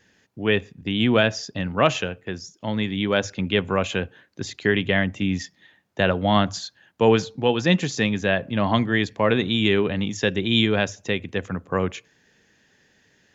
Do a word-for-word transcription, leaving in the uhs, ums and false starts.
with the U S and Russia, because only the U S can give Russia the security guarantees that it wants. But was what was interesting is that, you know, Hungary is part of the E U, and he said the E U has to take a different approach.